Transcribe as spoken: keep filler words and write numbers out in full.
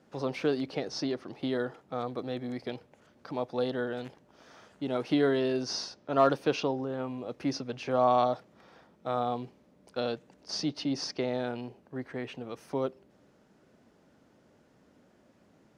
I'm sure that you can't see it from here, um, but maybe we can come up later. And, you know, here is an artificial limb, a piece of a jaw, um, a C T scan, recreation of a foot.